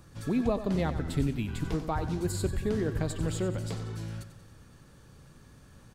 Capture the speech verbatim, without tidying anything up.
We welcome the opportunity to provide you with superior customer service.